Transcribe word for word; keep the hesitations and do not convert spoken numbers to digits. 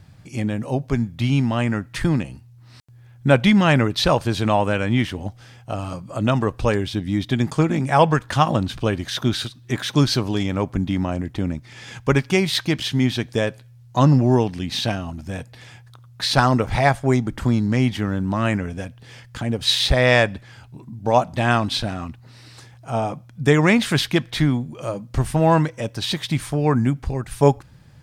in an open D minor tuning. Now, D minor itself isn't all that unusual. Uh, a number of players have used it, including Albert Collins played exclusive, exclusively in open D minor tuning. But it gave Skip's music that unworldly sound, that sound of halfway between major and minor, that kind of sad, brought down sound. Uh, they arranged for Skip to uh, perform at the sixty-four Newport Folk